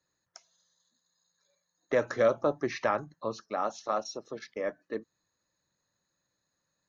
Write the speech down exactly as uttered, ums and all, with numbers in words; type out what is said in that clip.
Der Körper bestand aus glasfaserverstärktem